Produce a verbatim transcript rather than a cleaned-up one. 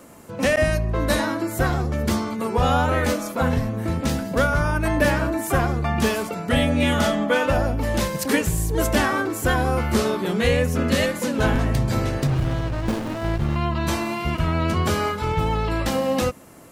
Heading down south, the water is fine. Running down south, best bring your umbrella. It's Christmas down south of your Mason-Dixon line.